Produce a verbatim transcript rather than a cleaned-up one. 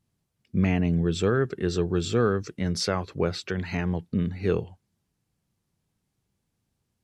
Manning Reserve is a reserve in southwestern Hamilton Hill.